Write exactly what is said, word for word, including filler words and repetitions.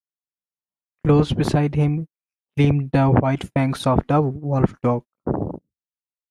Close beside him gleamed the white fangs of the wolf-dog.